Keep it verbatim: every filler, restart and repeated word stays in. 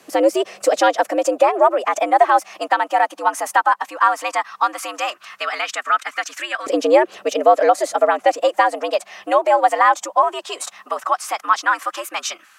Sanusi to a charge of committing gang robbery at another house in Taman Kiara, Titiwangsa, Stapa a few hours later on the same day. They were alleged to have robbed a thirty-three-year-old engineer, which involved losses of around thirty-eight thousand ringgit. No bail was allowed to all the accused. Both courts set March ninth for case mention.